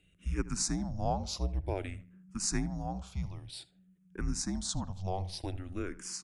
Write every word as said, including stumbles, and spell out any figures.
He had the same long, slender body, the same long feelers, and the same sort of long, slender legs.